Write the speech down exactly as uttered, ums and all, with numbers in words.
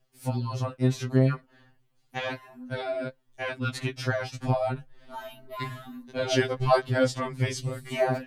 Follow us on Instagram at, uh, at Let's Get Trashed Pod. And uh, share the podcast on Facebook. Yeah.